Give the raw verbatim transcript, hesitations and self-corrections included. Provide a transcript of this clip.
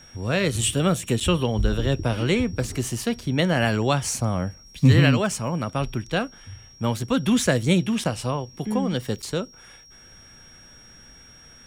Oui, justement, c'est quelque chose dont on devrait parler parce que c'est ça qui mène à la loi cent un. Puis mm-hmm. la loi cent un, on en parle tout le temps, mais on ne sait pas d'où ça vient et d'où ça sort. Pourquoi mm. on a fait ça?